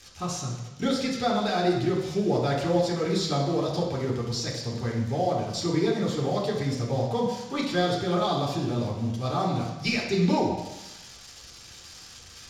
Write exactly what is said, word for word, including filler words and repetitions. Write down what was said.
Passen. Ruskigt spännande är det i grupp H där Kroatien och Ryssland båda toppar gruppen på sexton poäng vardera. Slovenien och Slovakien finns där bakom och ikväll spelar alla fyra lag mot varandra. Getingbo!